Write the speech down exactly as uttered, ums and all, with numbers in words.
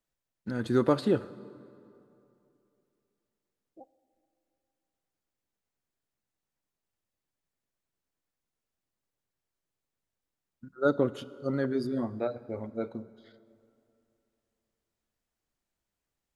Ah, tu dois partir. D'accord, tu en as besoin. D'accord, d'accord.